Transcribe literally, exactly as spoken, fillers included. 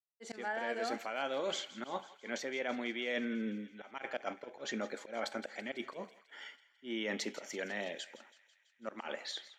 desenfadados. Siempre desenfadados, ¿no? Que no se viera muy bien la marca tampoco, sino que fuera bastante genérico y en situaciones, bueno, normales.